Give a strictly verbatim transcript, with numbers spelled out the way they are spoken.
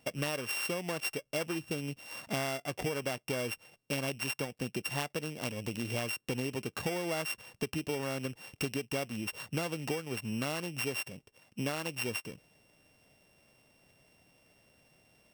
It matters so much to everything uh, a quarterback does, and I just don't think it's happening. I don't think he has been able to coalesce the people around him to get W's. Melvin Gordon was non-existent. Non-existent.